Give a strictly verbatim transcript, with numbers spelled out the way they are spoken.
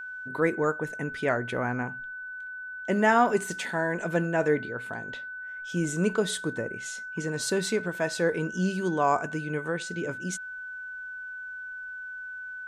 Great work with N P R, Joanna. And now it's the turn of another dear friend. He's Nikos Skouteris. He's an associate professor in E U law at the University of East